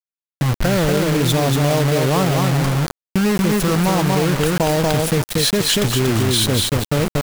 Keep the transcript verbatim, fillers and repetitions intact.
is on Melville Island. The thermometer fall to fifty-six degrees Celsius.